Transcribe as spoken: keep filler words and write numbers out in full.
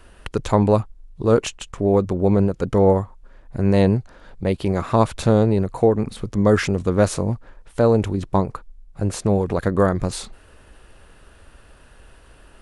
The tumbler lurched toward the woman at the door, and then, making a half-turn in accordance with the motion of the vessel, fell into his bunk and snored like a grampus.